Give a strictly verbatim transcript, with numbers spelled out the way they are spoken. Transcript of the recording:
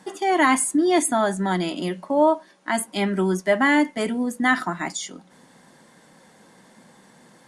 سایت رسمی سازمان ایرکو از امروز به بعد بروز نخواهد شد.